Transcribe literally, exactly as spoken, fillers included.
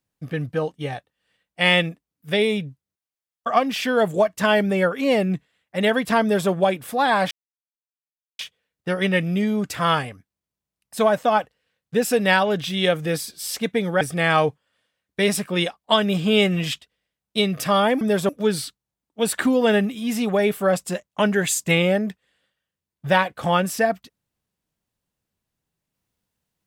been built yet. And they are unsure of what time they are in. And every time there's a white flash, they're in a new time. So I thought this analogy of this skipping red is now basically unhinged in time. There's a, was was cool and an easy way for us to understand that concept.